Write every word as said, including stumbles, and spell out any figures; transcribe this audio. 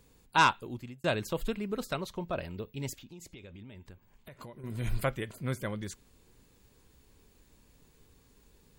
a utilizzare il software libero stanno scomparendo inespi- inspiegabilmente. Ecco, infatti noi stiamo dis-